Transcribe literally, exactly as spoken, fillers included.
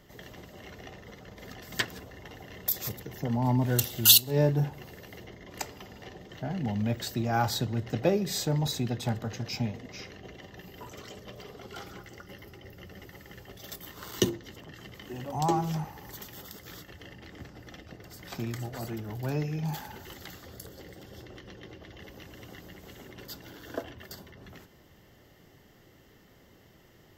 Put the thermometer through the lid. Okay, we'll mix the acid with the base and we'll see the temperature change. Lid on. Cable out of your way.